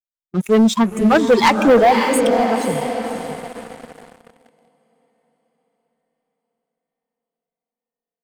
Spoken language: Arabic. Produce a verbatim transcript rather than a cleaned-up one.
اصل مش هت برضه الاكل ده بحس كده بشع.